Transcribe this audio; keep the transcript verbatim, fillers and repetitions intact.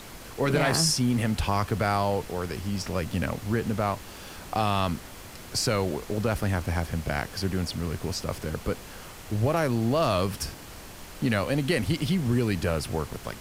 or that yeah. I've seen him talk about, or that he's like, you know, written about. Um, so we'll definitely have to have him back because they're doing some really cool stuff there. But what I loved, you know, and again, he, he really does work with like